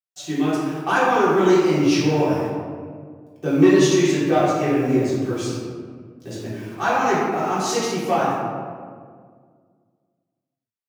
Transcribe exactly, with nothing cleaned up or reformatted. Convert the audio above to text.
few months, I want to really enjoy the ministries that God's given me as a person. I want to, I'm sixty-five.